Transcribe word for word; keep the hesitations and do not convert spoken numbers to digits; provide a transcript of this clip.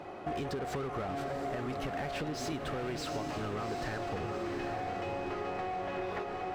into the photograph, and we can actually see tourists walking around the temple.